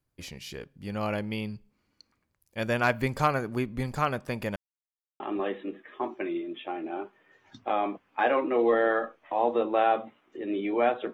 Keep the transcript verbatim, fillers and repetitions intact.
relationship. You know what I mean? And then I've been kind of, we've been kind of thinking. Unlicensed company in China. Um, I don't know where all the labs in the U S are